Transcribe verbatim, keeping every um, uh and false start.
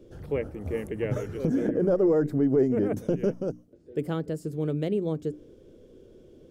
clicked and came together. Just in other words, we winged it. Yeah. The contest is one of many launches